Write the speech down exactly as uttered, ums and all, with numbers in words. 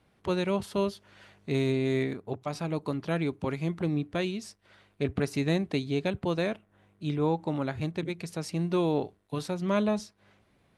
poderosos, eh, o pasa lo contrario. Por ejemplo, en mi país, el presidente llega al poder y luego como la gente ve que está haciendo cosas malas,